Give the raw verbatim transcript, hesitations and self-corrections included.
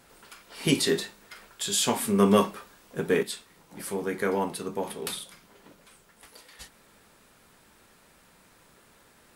heated to soften them up a bit before they go on to the bottles.